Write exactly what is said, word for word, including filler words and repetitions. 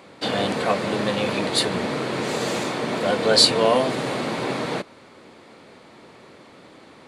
and probably many of you too. God bless you all.